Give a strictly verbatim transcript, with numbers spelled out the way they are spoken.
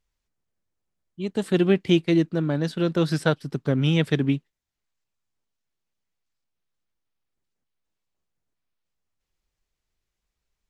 ये तो फिर भी ठीक है, जितना मैंने सुना था उस हिसाब से तो कम ही है फिर भी।